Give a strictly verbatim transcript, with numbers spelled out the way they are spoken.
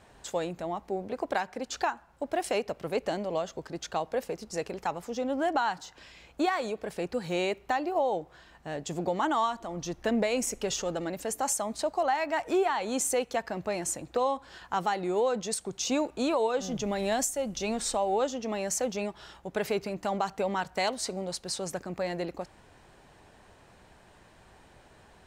Foi então a público para criticar o prefeito, aproveitando, lógico, criticar o prefeito e dizer que ele estava fugindo do debate. E aí o prefeito retaliou, eh, divulgou uma nota onde também se queixou da manifestação do seu colega e aí sei que a campanha sentou, avaliou, discutiu e hoje, hum. de manhã cedinho, só hoje de manhã cedinho, o prefeito então bateu o martelo, segundo as pessoas da campanha dele.